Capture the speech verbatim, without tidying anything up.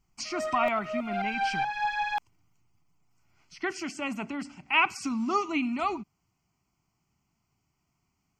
It's just by our human nature. Scripture says that there's absolutely no